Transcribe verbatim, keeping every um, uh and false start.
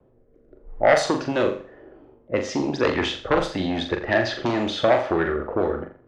Also to note, it seems that you're supposed to use the Tascam software to record,